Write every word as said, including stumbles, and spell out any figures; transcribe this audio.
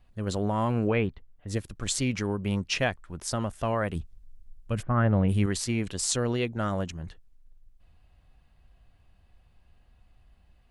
There was a long wait, as if the procedure were being checked with some authority. But finally he received a surly acknowledgement.